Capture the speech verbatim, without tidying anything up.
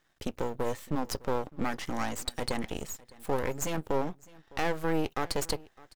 people with multiple marginalized identities. For example, every autistic